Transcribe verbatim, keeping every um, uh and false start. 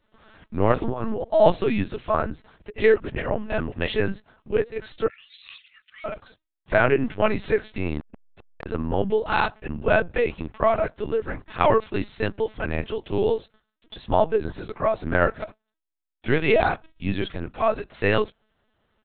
North One will also use the funds to aircraft missions with external products. Founded in twenty sixteen, is a mobile app and web banking product delivering powerfully simple financial tools to small businesses across America. Through the app, users can deposit sales,